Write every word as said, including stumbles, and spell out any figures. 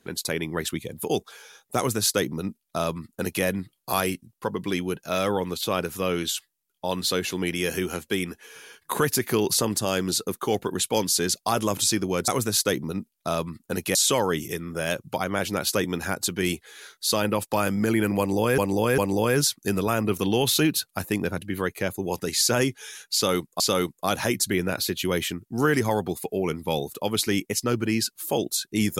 entertaining race weekend for all. That was their statement. Um, and again, I probably would err on the side of those on social media who have been critical sometimes of corporate responses. I'd love to see the words. That was their statement. Um, and again, sorry in there, but I imagine that statement had to be signed off by a million and one lawyer, one lawyer, one lawyers in the land of the lawsuit. I think they've had to be very careful what they say. So, so I'd hate to be in that situation. Really horrible for all involved. Obviously, it's nobody's fault either.